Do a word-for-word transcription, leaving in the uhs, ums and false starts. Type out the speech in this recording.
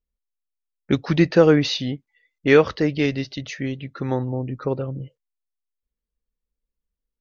Le coup d'État réussit et Ortega est destitué du commandement du corps d'armée.